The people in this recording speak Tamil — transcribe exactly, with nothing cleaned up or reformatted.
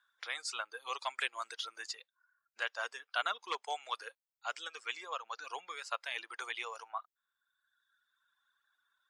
ட்ரெயின்ஸ்லேருந்து ஒரு கம்ப்ளைண்ட் வந்துட்டு இருந்துச்சு. தட் அது டனலுக்குள்ளே போகும்போது அதுலேருந்து வெளியே வரும்போது ரொம்பவே சத்தம் எழுப்பிட்டு வெளியே வருமா.